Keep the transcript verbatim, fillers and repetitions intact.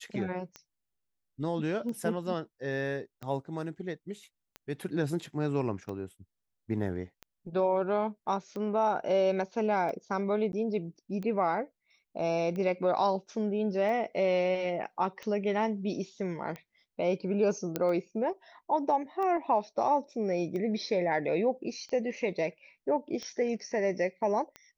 çıkıyor. Evet. Ne oluyor? Sen o zaman e, halkı manipüle etmiş ve Türk lirasını çıkmaya zorlamış oluyorsun. Bir nevi. Doğru. Aslında e, mesela sen böyle deyince biri var. E, direkt böyle altın deyince e, akla gelen bir isim var. Belki biliyorsundur o ismi. Adam her hafta altınla ilgili bir şeyler diyor. Yok işte düşecek, yok işte yükselecek falan.